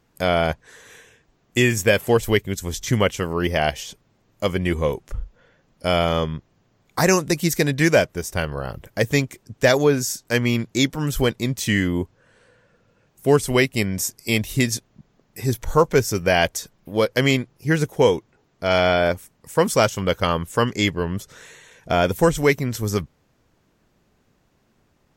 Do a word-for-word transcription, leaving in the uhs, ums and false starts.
uh, is that Force Awakens was too much of a rehash of A New Hope. Um, I don't think he's going to do that this time around. I think that was, I mean, Abrams went into Force Awakens and his his purpose of that, what, I mean, here's a quote uh, from slash film dot com from Abrams. Uh, the Force Awakens was a